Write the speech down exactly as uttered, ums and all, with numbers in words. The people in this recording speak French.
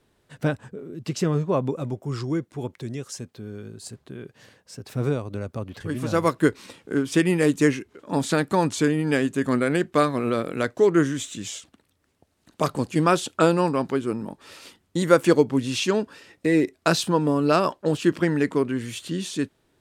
Enfin, heu, Texier Monaco a beau a beaucoup joué pour obtenir cette, heu, cette, heu, cette faveur de la part du Oui, il faut tribunal. savoir que euh, Céline a été, ju- en cinquante, Céline a été condamnée par la, la Cour de justice. Par contumace, un an d'emprisonnement. Il va faire opposition et à ce moment-là, on supprime les cours de justice et